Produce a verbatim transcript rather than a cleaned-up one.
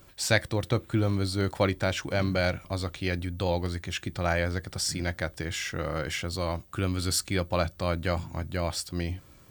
szektor, több különböző kvalitású ember az, aki együtt dolgozik, és kitalálja ezeket a színeket, és, és ez a különböző skill paletta adja, adja azt, mi